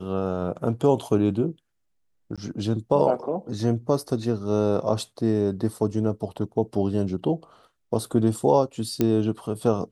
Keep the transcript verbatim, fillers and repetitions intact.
euh, un peu entre les deux. Je- J'aime pas, D'accord. j'aime pas, c'est-à-dire euh, acheter des fois du n'importe quoi pour rien du tout. Parce que des fois, tu sais, je préfère